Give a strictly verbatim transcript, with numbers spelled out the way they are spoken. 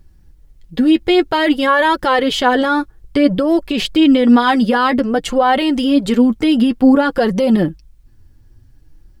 द्वीपें पर ञारां कार्यशालां ते दो किश्ती निर्माण यार्ड मछुआरें दियें जरूरतें गी पूरा करदे न।